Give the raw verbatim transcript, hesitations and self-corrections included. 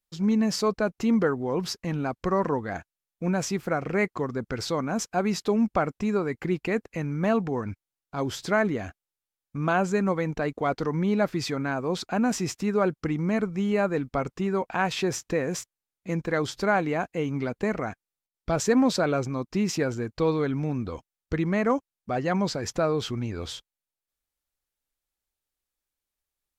Minnesota Timberwolves en la prórroga. Una cifra récord de personas ha visto un partido de cricket en Melbourne, Australia. Más de noventa y cuatro mil aficionados han asistido al primer día del partido Ashes Test entre Australia e Inglaterra. Pasemos a las noticias de todo el mundo. Primero, vayamos a Estados Unidos.